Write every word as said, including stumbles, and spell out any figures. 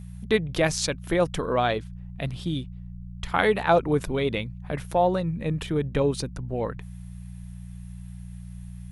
Guests had failed to arrive, and he, tired out with waiting, had fallen into a doze at the board.